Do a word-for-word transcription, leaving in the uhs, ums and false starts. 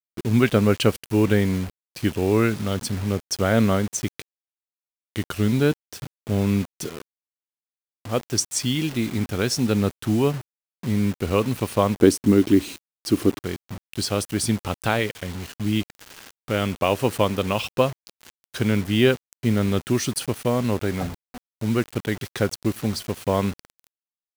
Die Umweltanwaltschaft wurde in Tirol neunzehnhundertzweiundneunzig gegründet und hat das Ziel, die Interessen der Natur in Behördenverfahren bestmöglich zu vertreten. Das heißt, wir sind Partei eigentlich. Wie bei einem Bauverfahren der Nachbar können wir in einem Naturschutzverfahren oder in einem Umweltverträglichkeitsprüfungsverfahren